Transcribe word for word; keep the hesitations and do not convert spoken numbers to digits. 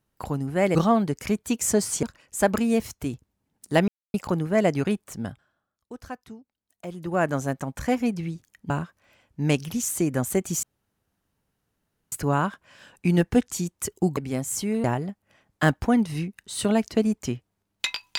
micro-nouvelle est grande critique sociale, sa brièveté. La micro-nouvelle a du rythme. Autre atout, elle doit, dans un temps très réduit, mais glisser dans cette histoire une petite ou bien sûr un point de vue sur l'actualité.